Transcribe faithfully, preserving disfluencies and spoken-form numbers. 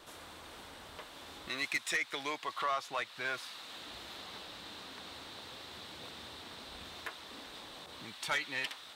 And you could take the loop across like this and tighten it